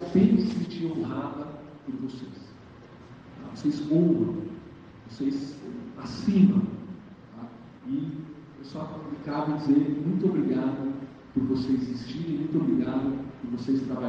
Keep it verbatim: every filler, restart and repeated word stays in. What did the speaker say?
fez que te honrava por vocês. Tá? Vocês honram, vocês acima. Tá? E eu só acabo dizer muito obrigado por vocês existirem, muito obrigado por vocês trabalharem.